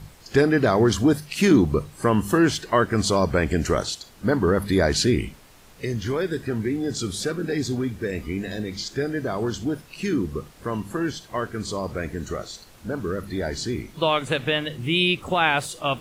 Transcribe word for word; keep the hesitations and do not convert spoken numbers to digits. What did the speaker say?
Extended hours with Cube from First Arkansas Bank and Trust. Member F D I C. Enjoy the convenience of seven days a week banking and extended hours with Cube from First Arkansas Bank and Trust. Member F D I C. Bulldogs have been the class of